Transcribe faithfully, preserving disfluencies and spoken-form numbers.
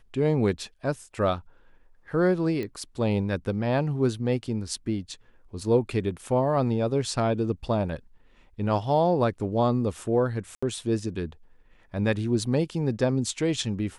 during which Esdras hurriedly explained that the man who was making the speech was located far on the other side of the planet, in a hall like the one the four had first visited, and that he was making the demonstration before